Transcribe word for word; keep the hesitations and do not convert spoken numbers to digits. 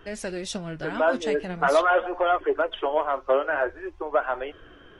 صدای شما رو دارم. متشکرم. سلام عرض می‌کنم خدمت شما همکاران عزیزتون و همه